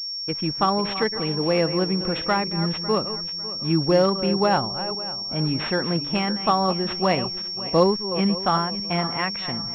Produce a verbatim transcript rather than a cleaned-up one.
If you follow strictly the way of living prescribed in this book, you will be well, and you certainly can follow this way, both in thought and action.